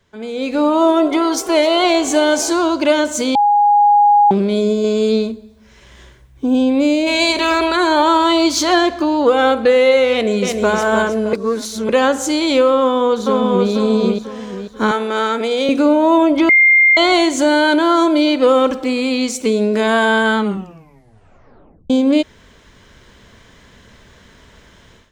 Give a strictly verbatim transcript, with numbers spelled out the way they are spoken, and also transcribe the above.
Amigo, justeza su gracia mi Mirana ishaku abenis pan gracioso mi ama amigo justeza no mi vortis tingam